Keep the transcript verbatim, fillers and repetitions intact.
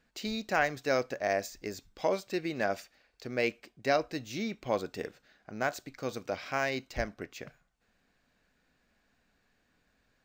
T times delta S is positive enough to make delta G positive, and that's because of the high temperature.